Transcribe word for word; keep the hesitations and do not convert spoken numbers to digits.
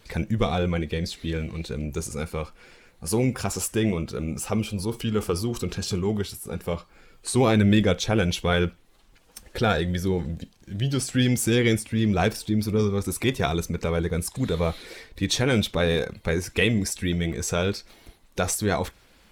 Ich kann überall meine Games spielen und ähm, das ist einfach so ein krasses Ding und ähm, es haben schon so viele versucht und technologisch ist es einfach so eine mega Challenge, weil klar, irgendwie so Videostreams, Serienstream, Livestreams oder sowas, das geht ja alles mittlerweile ganz gut, aber die Challenge bei, bei Gaming-Streaming ist halt, dass du ja auf